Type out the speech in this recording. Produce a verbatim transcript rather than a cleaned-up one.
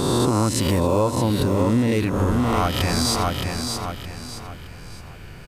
Once again, welcome to the Illuminated Podcast.